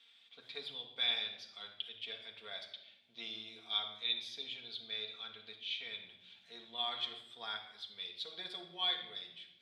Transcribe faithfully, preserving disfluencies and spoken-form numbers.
platysmal bands are addressed. The um, an incision is made under the chin. A larger flap is made. So there's a wide range.